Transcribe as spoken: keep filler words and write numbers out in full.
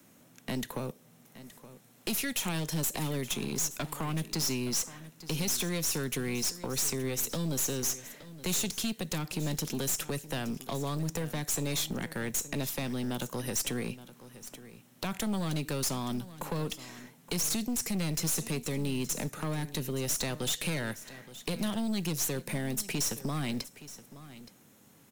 End quote. If your child has allergies, a chronic disease, a history of surgeries, or serious illnesses, they should keep a documented list with them, along with their vaccination records and a family medical history. Doctor Milani goes on, quote, if students can anticipate their needs and proactively establish care, it not only gives their parents peace of mind,